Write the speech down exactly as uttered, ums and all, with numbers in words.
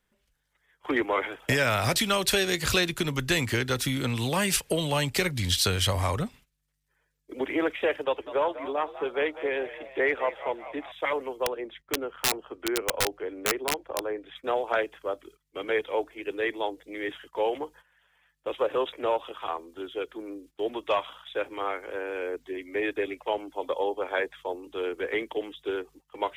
Goedemorgen. Ja, had u nou twee weken geleden kunnen bedenken dat u een live online kerkdienst uh, zou houden? Ik moet eerlijk zeggen dat ik wel die laatste weken het idee had van dit zou nog wel eens kunnen gaan gebeuren ook in Nederland. Alleen de snelheid waarmee het ook hier in Nederland nu is gekomen, dat is wel heel snel gegaan. Dus uh, toen donderdag zeg maar uh, de mededeling kwam van de overheid van de bijeenkomsten,